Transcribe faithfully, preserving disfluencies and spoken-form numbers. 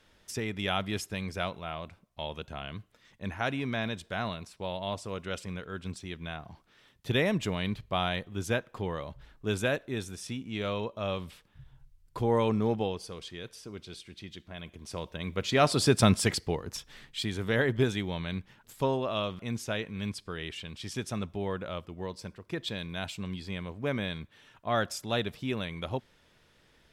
say the obvious things out loud all the time? And how do you manage balance while also addressing the urgency of now? Today, I'm joined by Lisette Coro. Lisette is the C E O of Coro Noble Associates, which is strategic planning consulting, but she also sits on six boards. She's a very busy woman, full of insight and inspiration. She sits on the board of the World Central Kitchen, National Museum of Women, Arts, Light of Healing, the Hope.